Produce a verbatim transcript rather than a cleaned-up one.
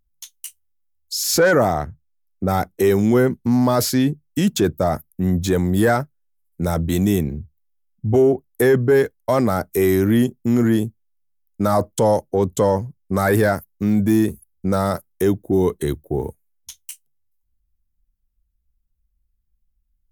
Sarah na-enwe mmasị icheta njem ya na Benin, bụ ebe ọ na-eri nri na-atọ ụtọ n'ahịa ndị na-ekwo ekwo.